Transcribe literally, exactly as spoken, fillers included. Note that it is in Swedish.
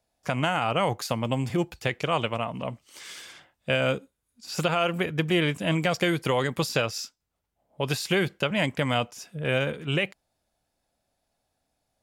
nära också, men de upptäcker aldrig varandra. Eh, så det här det blir en ganska utdragen process, och det slutar väl egentligen med att eh, Lex